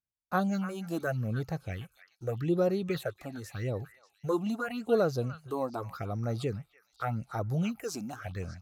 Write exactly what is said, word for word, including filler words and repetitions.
आं आंनि गोदान न'नि थाखाय मोब्लिबारि बेसादफोरनि सायाव मोब्लिबारि गलाजों दर-दाम खालामनायजों आं आबुङै गोजोननो हादों।